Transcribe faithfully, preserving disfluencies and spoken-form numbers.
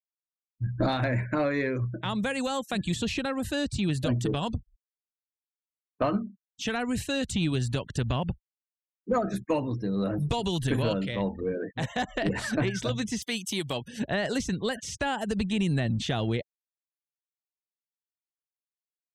Hi, how are you? I'm very well, thank you. So should I refer to you as Doctor Bob? Pardon? Should I refer to you as Doctor Bob? No, just Bob will do that. Bob will do, okay. Bob, really. It's lovely to speak to you, Bob. Uh, listen, let's start at the beginning then, shall we?